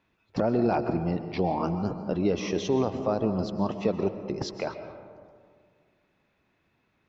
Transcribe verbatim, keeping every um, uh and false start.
Tra le lacrime Joan riesce solo a fare una smorfia grottesca.